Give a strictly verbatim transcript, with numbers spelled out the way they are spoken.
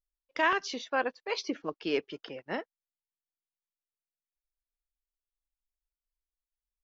Kaartsjes foar it festival keapje kinne?